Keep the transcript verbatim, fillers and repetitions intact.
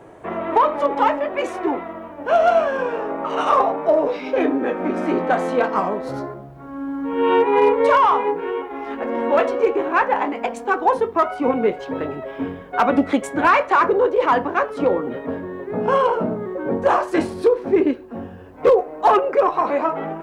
Was zum Teufel bist du? Oh, oh Himmel, wie sieht das hier aus? Tom! Also ich wollte dir gerade eine extra große Portion Milch bringen. Aber du kriegst drei Tage nur die halbe Ration. Das ist zu viel. Du Ungeheuer!